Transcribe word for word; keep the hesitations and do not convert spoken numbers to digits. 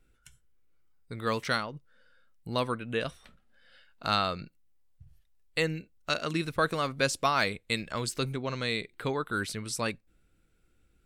the girl child. Love her to death. Um, and I, I leave the parking lot of Best Buy, and I was looking to one of my coworkers, and it was like,